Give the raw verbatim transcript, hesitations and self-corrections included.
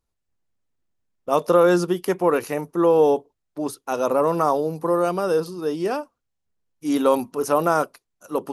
La otra vez vi que, por ejemplo, pues agarraron a un programa de esos de I A y lo empezaron a, lo